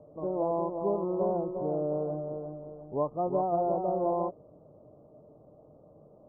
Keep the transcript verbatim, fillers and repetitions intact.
كل شيء وخضع له